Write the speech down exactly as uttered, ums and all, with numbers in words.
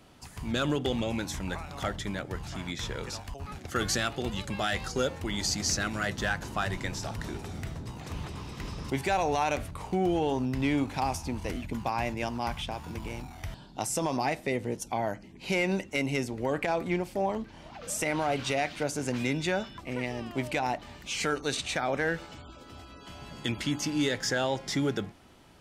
Memorable moments from the Cartoon Network T V shows. For example, you can buy a clip where you see Samurai Jack fight against Aku. We've got a lot of cool new costumes that you can buy in the Unlock shop in the game. Uh, some of my favorites are him in his workout uniform, Samurai Jack dressed as a ninja, and we've got shirtless Chowder. In P T E X L, two of the